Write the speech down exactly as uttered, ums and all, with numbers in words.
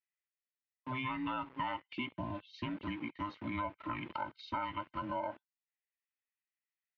We are not bad people simply because we operate outside of the law.